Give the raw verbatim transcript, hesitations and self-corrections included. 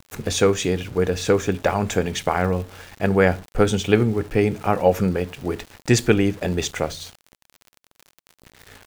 associated with a social downturning spiral, and where persons living with pain are often met with disbelief and mistrust.